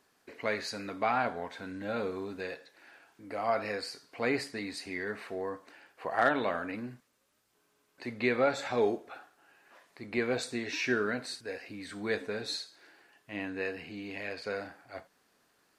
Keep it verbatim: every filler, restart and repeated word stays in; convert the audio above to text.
place in the Bible to know that God has placed these here for, for our learning, to give us hope, to give us the assurance that He's with us and that He has a, a